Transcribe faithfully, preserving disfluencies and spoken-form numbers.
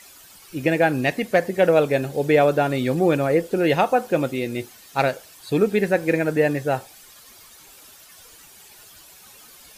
ඉගෙන ගන්න නැති පැතිකඩවල් ගැන ඔබේ අවධානය යොමු වෙනවා. ඒත් තුළ යහපත්කම තියෙන්නේ අර සුළු පිරිසක් ඉගෙන ගන්න දෙයක් නිසා